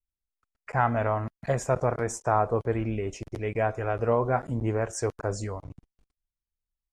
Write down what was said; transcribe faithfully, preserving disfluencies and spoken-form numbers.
Cameron è stato arrestato per illeciti legati alla droga in diverse occasioni.